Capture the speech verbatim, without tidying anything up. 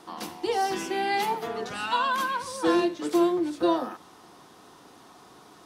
Yeah, I said, I just wanna go.